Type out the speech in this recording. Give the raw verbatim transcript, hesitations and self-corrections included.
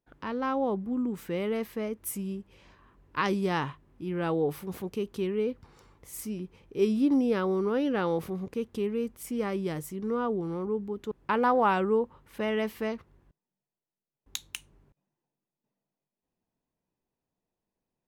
aláwọ̀ búlúù fẹ́ẹ́rẹ́fẹ́ tí a ya ìràwọ̀ funfun kékeré sí. Èyí ni àwòrán ìràwọ̀ funfun kékeré tí a yà sínú àwòrán róbótò aláwọ̀ aró fẹ́ẹ́rẹ́fẹ́.